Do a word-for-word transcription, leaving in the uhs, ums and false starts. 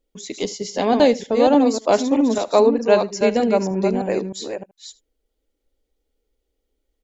მუსიკის სისტემა და ითვლება, რომ ის სპარსული მუსიკალური ტრადიციიდან გამომდინარეობს.